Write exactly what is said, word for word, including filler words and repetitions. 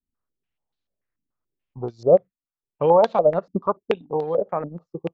بالظبط. هو واقف على نفس خط ال... هو واقف على نفس خط